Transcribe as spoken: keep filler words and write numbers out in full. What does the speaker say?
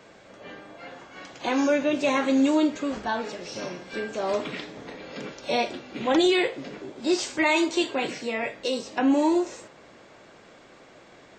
And we're going to have a new improved Bowser. So here we go. Uh, one of your, this flying kick right here is a move